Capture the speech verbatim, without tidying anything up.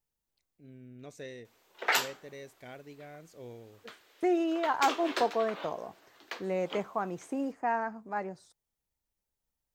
no sé, suéteres, cardigans o... Sí, hago un poco de todo. Le tejo a mis hijas varios